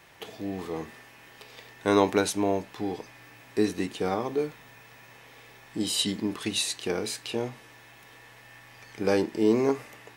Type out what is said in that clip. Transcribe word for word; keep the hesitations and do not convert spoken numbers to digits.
trouve un emplacement pour S D card, ici une prise casque, line in,